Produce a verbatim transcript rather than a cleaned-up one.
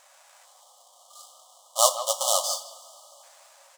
Nothing else.